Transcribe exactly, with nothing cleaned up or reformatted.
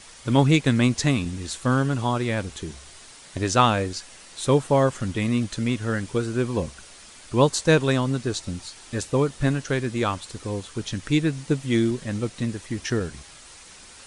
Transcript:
The Mohican maintained his firm and haughty attitude, and his eyes, so far from deigning to meet her inquisitive look, dwelt steadily on the distance, as though it penetrated the obstacles which impeded the view and looked into futurity.